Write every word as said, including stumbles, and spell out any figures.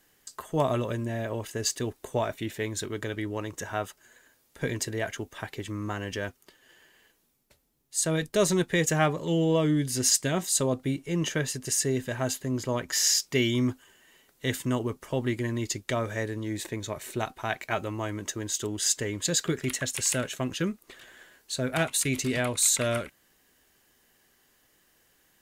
quite a lot in there, or if there's still quite a few things that we're going to be wanting to have put into the actual package manager. So it doesn't appear to have loads of stuff, so I'd be interested to see if it has things like Steam. If not, we're probably going to need to go ahead and use things like Flatpak at the moment to install Steam. So let's quickly test the search function. So appctl search.